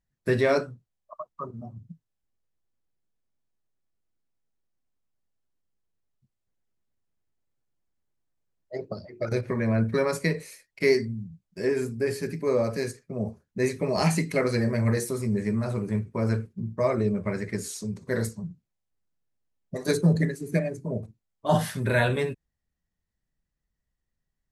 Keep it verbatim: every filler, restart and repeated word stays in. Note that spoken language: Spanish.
Te llevas... Ahí pa- ahí pasa el problema. El problema es que, que es de ese tipo de debates es como decir como, ah, sí, claro, sería mejor esto sin decir una solución que pueda ser probable. Y me parece que es un poco irresponsable. Entonces, como que en esos temas es como, oh, realmente.